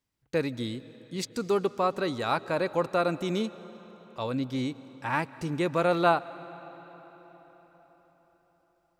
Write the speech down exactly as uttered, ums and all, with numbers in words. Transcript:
ಆಕ್ಟರಿಗಿ ಇಷ್ಟ್ ದೊಡ್ಡ್ ಪಾತ್ರ ಯಾಕರೇ ಕೊಡ್ತಾರಂತೀನಿ, ಅವನಿಗಿ ಆಕ್ಟಿಂಗೇ ಬರಲ್ಲಾ.